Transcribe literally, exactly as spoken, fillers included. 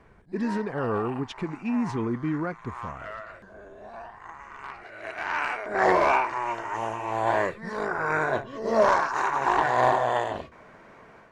It is an error which can easily be rectified.